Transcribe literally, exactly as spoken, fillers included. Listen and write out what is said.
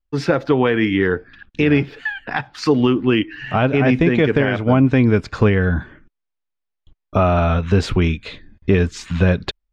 just have to wait a year. Anything, absolutely. I, anything I think if there's happen. one thing that's clear uh, this week, it's that